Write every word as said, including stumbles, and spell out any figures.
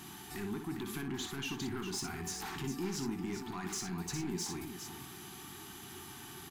and Liquid Defender specialty herbicides can easily be applied simultaneously.